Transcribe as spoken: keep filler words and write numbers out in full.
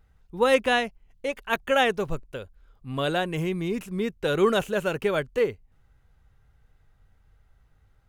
वय काय, एक आकडा आहे तो फक्त. मला नेहमीच मी तरुण असल्यासारखे वाटते.